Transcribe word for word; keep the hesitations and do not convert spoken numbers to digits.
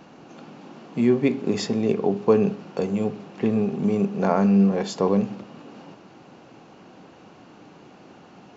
Yurick recently opened a new Plain Naan restaurant